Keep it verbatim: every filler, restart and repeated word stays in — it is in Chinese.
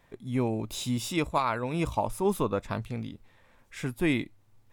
有体系化、容易好搜索的产品里，是最